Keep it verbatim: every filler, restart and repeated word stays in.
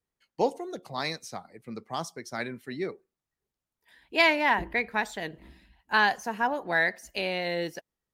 both from the client side, from the prospect side, and for you? Yeah, yeah. Great question. Uh, so how it works is